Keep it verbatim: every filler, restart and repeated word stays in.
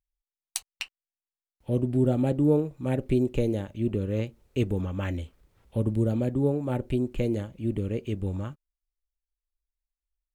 Od bura maduong' mar piny Kenya yudore e boma mane? Od bura maduong' mar piny Kenya yudore e boma